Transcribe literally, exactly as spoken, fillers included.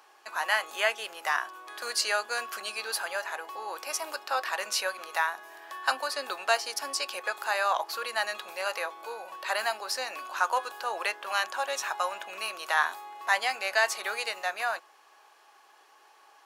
관한 이야기입니다. 두 지역은 분위기도 전혀 다르고 태생부터 다른 지역입니다. 한 곳은 논밭이 천지개벽하여 억소리 나는 동네가 되었고 다른 한 곳은 과거부터 오랫동안 털을 잡아온 동네입니다. 만약 내가 재력이 된다면